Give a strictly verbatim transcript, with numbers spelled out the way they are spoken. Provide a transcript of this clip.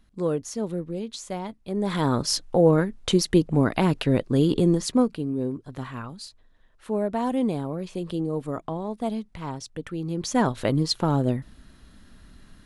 Lord Silverbridge sat in the house, or, to speak more accurately, in the smoking room of the house, for about an hour, thinking over all that had passed between himself and his father.